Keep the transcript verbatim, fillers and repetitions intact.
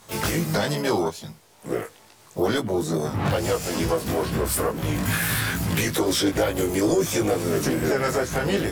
И Таня Милохин. Оля Бузова. Понятно, невозможно сравнить Битлз и Таню Милохина. Нельзя назвать фамилию?